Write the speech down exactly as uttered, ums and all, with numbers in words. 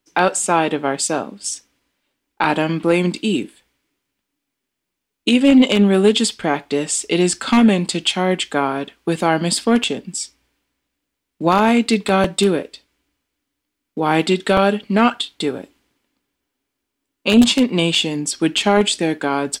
outside of ourselves. Adam blamed Eve. Even in religious practice, it is common to charge God with our misfortunes. Why did God do it? Why did God not do it? Ancient nations would charge their gods